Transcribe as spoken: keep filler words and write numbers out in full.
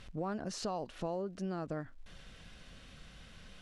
One assault followed another.